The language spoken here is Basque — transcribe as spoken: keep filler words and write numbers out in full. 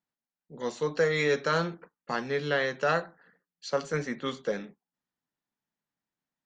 Gozotegietan panelletak saltzen zituzten.